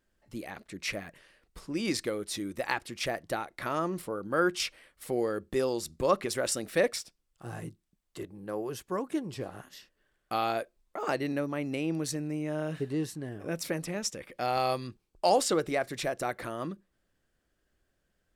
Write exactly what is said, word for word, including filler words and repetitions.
the Apter Chat. Please go to the apter chat dot com for merch, for Bill's book, Is Wrestling Fixed? I didn't know it was broken, Josh. Uh, oh, I didn't know my name was in the... Uh, it is now. That's fantastic. Um, also at the apter chat dot com,